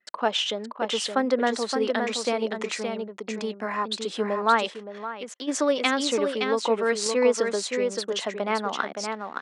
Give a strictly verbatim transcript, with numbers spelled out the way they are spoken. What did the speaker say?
question, question which is fundamental, which is fundamental to the understanding, to the understanding of the dream, indeed perhaps indeed to human perhaps life, to human life, is easily is answered easily if we look over a series of those dreams which have been analyzed.